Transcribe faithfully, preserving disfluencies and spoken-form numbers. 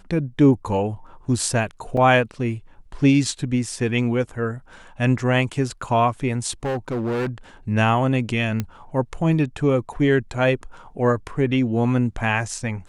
Duco, who sat quietly, pleased to be sitting with her, and drank his coffee and spoke a word now and again, or pointed to a queer type or a pretty woman passing.